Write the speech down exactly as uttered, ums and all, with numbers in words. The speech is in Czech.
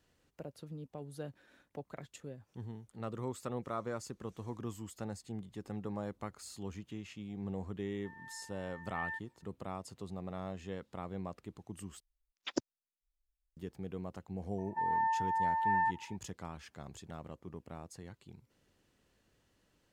pracovní pauze pokračuje. Uhum. Na druhou stranu právě asi pro toho, kdo zůstane s tím dítětem doma, je pak složitější mnohdy se vrátit do práce. To znamená, že právě matky, pokud zůstanou dětmi doma, tak mohou čelit nějakým větším překážkám při návratu do práce. Jakým?